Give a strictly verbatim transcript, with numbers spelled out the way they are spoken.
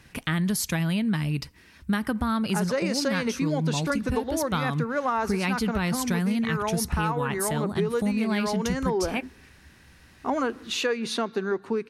and Australian-made. Maca Balm is Isaiah an all-natural, if you want the strength of the Lord, you have to realize created by Australian actress Pia Whitesell and formulated to protect. I want to show you something real quick